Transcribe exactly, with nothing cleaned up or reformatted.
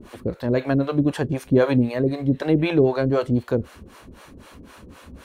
करते हैं। लाइक मैंने तो अभी कुछ अचीव किया भी नहीं है, लेकिन जितने भी लोग हैं जो अचीव कर